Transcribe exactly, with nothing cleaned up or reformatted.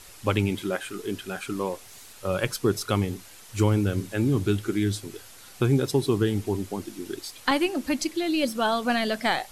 budding international international law uh, experts come in, join them, and you know build careers from there. So I think that's also a very important point that you raised. I think particularly as well when I look at